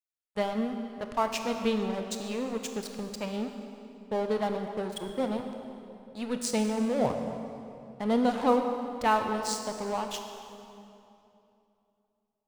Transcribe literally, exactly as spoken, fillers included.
Then, the parchment being read to you which was contained, folded and enclosed within it, you would say no more, and in the hope, doubtless, that the watch